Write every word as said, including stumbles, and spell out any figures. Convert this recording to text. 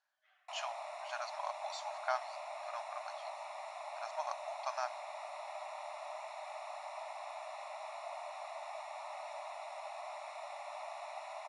Czuł, że rozmowa półsłówkami, którą prowadzili, rozmowa półtonami.